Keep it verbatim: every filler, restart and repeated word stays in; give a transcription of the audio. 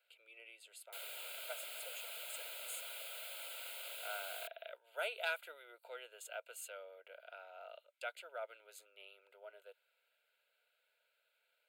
communities responding to pressing social concerns. Uh, right after we recorded this episode, uh, Doctor Robin was named one of the